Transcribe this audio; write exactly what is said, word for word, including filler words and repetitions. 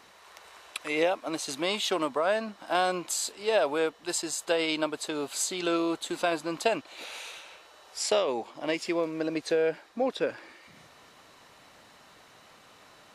Yep, and this is me, Sean O'Brien, and yeah, we're this is day number two of Sealoo two thousand ten. So, an eighty-one millimeter mortar.